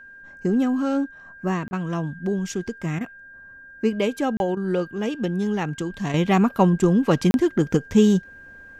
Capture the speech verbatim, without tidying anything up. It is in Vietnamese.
hiểu nhau hơn và bằng lòng buông xuôi tất cả. Việc để cho bộ luật lấy bệnh nhân làm chủ thể ra mắt công chúng và chính thức được thực thi